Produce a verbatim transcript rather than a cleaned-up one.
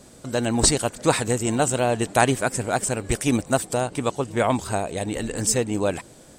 أن الموسيقى توحد هذه النظرة للتعريف أكثر فأكثر بقيمة نفطة كما قلت بعمقها يعني الإنساني والحيواني.